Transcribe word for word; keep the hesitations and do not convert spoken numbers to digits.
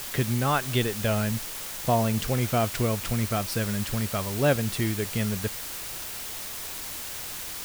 could not get it done, falling twenty-five twelve, twenty-five seven, and twenty-five eleven to, the, again, the